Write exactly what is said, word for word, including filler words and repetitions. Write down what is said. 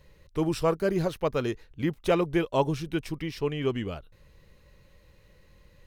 তবু সরকারি হাসপাতালে লিফট চালকদের অঘোষিত ছুটি শনি রবিবার।